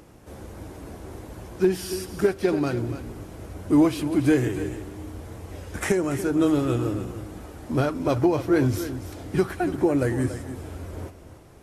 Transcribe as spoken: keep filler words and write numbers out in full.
This great young man we worship today came and said, no, no, no, no, no. My, my Boer friends, you can't go on like this.